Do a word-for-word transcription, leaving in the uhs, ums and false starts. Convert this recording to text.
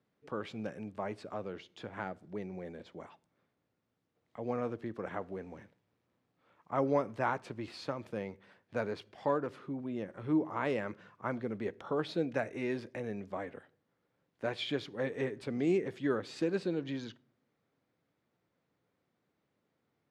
person that invites others to have win-win as well. I want other people to have win-win. I want that to be something that is part of who we are, who I am. I'm going to be a person that is an inviter. That's just, it, to me, if you're a citizen of Jesus,